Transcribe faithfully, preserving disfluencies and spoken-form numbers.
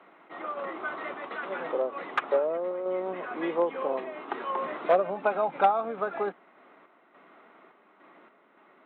Tração e voltamos. Agora vamos pegar o carro e vai com esse